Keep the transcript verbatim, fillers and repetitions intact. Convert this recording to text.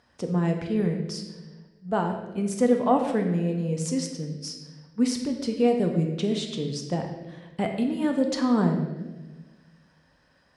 at my appearance, but instead of offering me any assistance, whispered together with gestures that, at any other time,